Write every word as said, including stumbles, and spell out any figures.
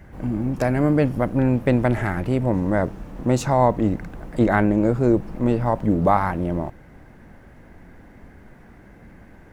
แต่นั้นมันเป็นมันเป็นปัญหาที่ผมแบบไม่ชอบอีกอีกอันหนึ่งก็คือไม่ชอบอยู่บ้านเนี่ยหมอ